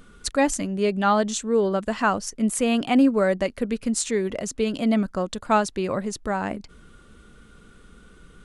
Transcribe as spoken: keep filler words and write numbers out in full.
transgressing the acknowledged rule of the house in saying any word that could be construed as being inimical to Crosbie or his bride.